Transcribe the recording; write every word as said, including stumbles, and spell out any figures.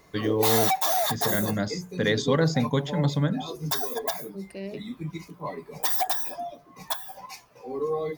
yo, que serán unas tres horas en coche, más o menos. Ok.